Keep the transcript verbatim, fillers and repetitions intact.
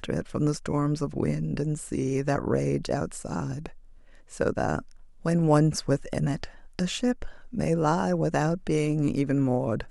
protect it from the storms of wind and sea that rage outside, so that, when once within it, a ship may lie without being even moored,